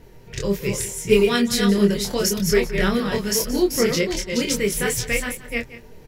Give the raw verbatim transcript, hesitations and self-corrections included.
Office. They want to know the cost breakdown of a school project which they suspect